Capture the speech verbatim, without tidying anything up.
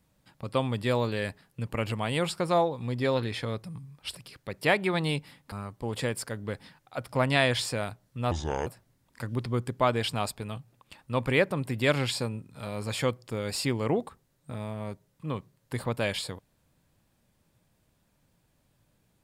Потом мы делали на проджимании, я уже сказал, мы делали еще там таких подтягиваний. Получается, как бы отклоняешься назад, как будто бы ты падаешь на спину, но при этом ты держишься э, за счет э, силы рук, э, ну, ты хватаешься.